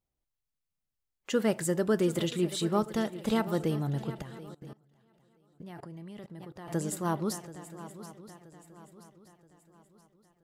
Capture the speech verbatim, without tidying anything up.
Човек, за да бъде издръжлив в живота, трябва да има мекота. Някои намират мекотата за слабост,